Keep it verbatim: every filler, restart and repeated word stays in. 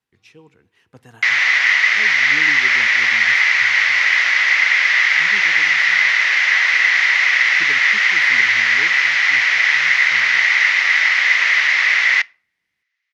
your children, but that I, I really would like living with covenant. That is everything I'm saying. So that a Christian is somebody who lives by truth, but also